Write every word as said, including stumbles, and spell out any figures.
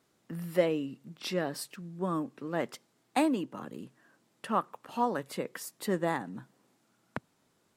They just won't let anybody talk politics to them.